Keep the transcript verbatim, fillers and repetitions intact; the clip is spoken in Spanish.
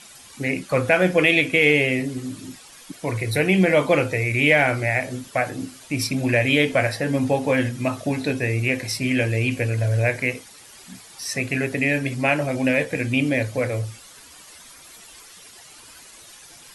Me, contame, ponele que, porque yo ni me lo acuerdo, te diría, me, pa- disimularía y para hacerme un poco el más culto te diría que sí, lo leí, pero la verdad que sé que lo he tenido en mis manos alguna vez, pero ni me acuerdo.